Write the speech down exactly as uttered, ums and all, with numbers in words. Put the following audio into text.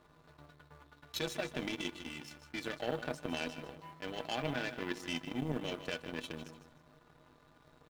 Just like the media keys, these are all customizable and will automatically receive new remote definitions